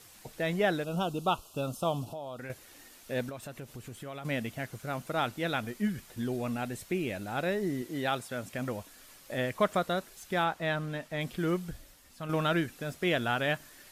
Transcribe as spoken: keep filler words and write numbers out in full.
Och den gäller den här debatten som har eh, blossat upp på sociala medier, kanske framförallt gällande utlånade spelare i, i Allsvenskan då. Eh, kortfattat, ska en, en klubb som lånar ut en spelare